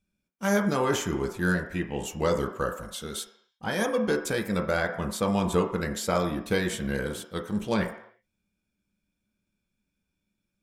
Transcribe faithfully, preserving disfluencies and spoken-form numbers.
I have no issue with hearing people's weather preferences. I am a bit taken aback when someone's opening salutation is a complaint.